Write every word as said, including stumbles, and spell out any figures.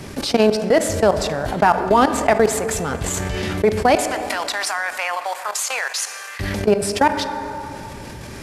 Change this filter about once every six months. Replacement filters are available from Sears. The instructions